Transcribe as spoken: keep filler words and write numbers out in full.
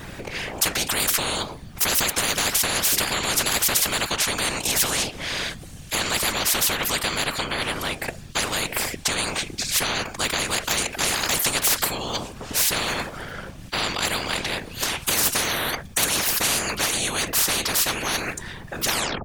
to be grateful for the fact that I have access to hormones and access to medical treatment easily. And like I'm also sort of like a medical nerd, and like I like doing shot. Like I like I, I I think it's cool. So um, I don't mind it. Is there anything that you would say to someone that